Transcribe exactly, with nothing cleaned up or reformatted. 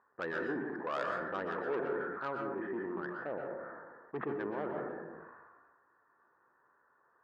By your leave, Squire, and by your orders, I'll be receiving myself. Which of them was it?